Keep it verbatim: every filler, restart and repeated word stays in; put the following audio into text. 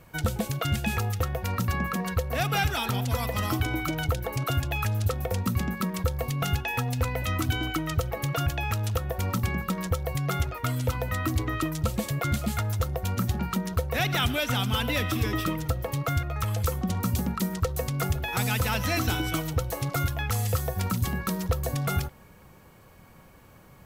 Mweza mani echi echi agajazeza so